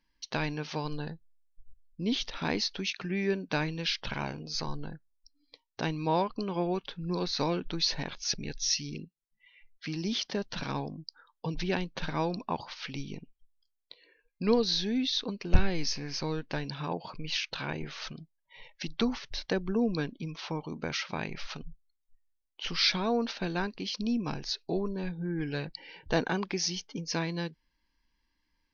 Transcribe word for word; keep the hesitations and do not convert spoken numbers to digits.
deine Wonne, nicht heiß durchglühen deine Strahlensonne. Dein Morgenrot nur soll durchs Herz mir ziehen, wie lichter Traum und wie ein Traum auch fliehen. Nur süß und leise soll dein Hauch mich streifen, wie Duft der Blumen im Vorüberschweifen. Zu schauen verlang ich niemals ohne Höhle dein Angesicht in seiner